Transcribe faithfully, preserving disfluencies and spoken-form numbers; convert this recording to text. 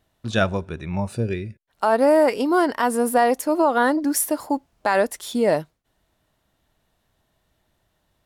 جواب بدیم. موافقی؟ آره ایمان، از نظر تو واقعا دوست خوب برات کیه؟